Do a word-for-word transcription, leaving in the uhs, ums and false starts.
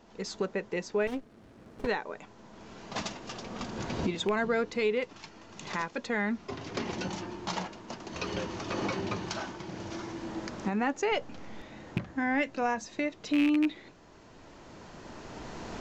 is flip it this way or that way. You just want to rotate it half a turn, and that's it. Alright, the last fifteen.